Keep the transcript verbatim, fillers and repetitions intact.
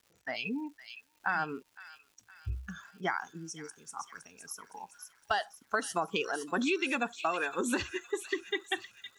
thing. Um, yeah, using this new software thing is so cool. But first of all, Caitlin, what do you think of the photos?